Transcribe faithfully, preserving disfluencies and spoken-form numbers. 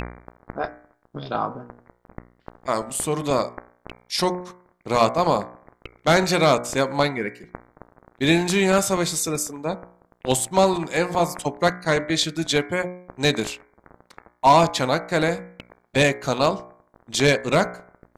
Ver, ver abi. Ha, bu soru da çok rahat ama bence rahat yapman gerekir. Birinci Dünya Savaşı sırasında Osmanlı'nın en fazla toprak kaybı yaşadığı cephe nedir? A. Çanakkale, B. Kanal, C. Irak,